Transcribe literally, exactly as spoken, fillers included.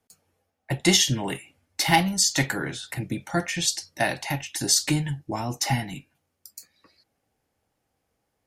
Additionally, tanning stickers can be purchased that attach to the skin while tanning.